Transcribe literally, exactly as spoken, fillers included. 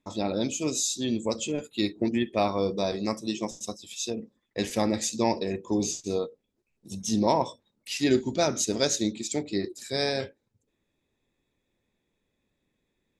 revient à la même chose. Si une voiture qui est conduite par euh, bah, une intelligence artificielle, elle fait un accident et elle cause euh, dix morts, qui est le coupable? C'est vrai, c'est une question qui est très